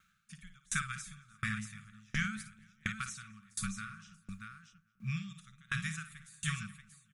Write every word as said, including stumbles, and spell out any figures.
C'est une observation de réalité religieuse, et pas seulement les sondages, montre que la désaffection